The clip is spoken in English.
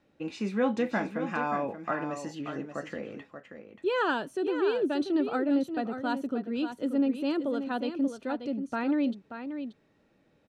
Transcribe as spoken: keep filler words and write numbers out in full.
She's real different She's from, real how different from how Artemis is usually Artemis portrayed. Is usually portrayed. Yeah, so the yeah, reinvention so the of Artemis by the classical Greeks is an example of how they constructed binary binary